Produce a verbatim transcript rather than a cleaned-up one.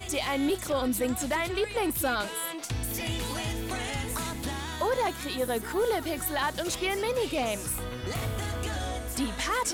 dir ein Mikro und sing zu deinen Lieblingssongs. Oder kreiere coole Pixelart und spiele Minigames. Die Party